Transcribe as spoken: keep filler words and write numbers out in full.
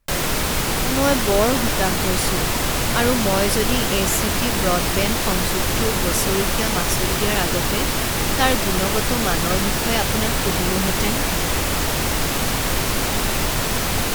মই বৰ হতাশ হৈছোঁ আৰু মই যদি এ.চি.টি. ব্ৰডবেণ্ড সংযোগটোৰ বছৰেকীয়া মাচুল দিয়াৰ আগতে তাৰ গুণগত মানৰ বিষয়ে আপোনাক সুধিলোহেঁতেন।